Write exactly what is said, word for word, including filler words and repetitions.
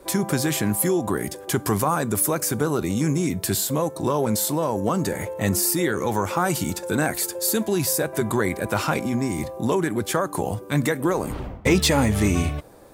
two-position fuel grate to provide the flexibility you need to smoke low and slow one day and sear over high heat the next. Simply set the grate at the height you need, load it with charcoal, and get grilling. H I V